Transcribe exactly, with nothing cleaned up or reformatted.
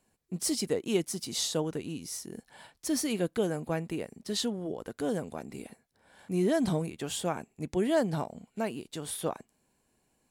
你自己的业自己收的意思。这是一个个人观点，这是我的个人观点，你认同也就算，你不认同那也就算。